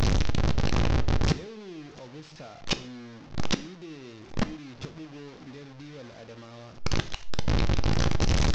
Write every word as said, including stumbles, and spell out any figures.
lewru augusta ɗum wiide ɓuri toɓugo nder diwal adamawa.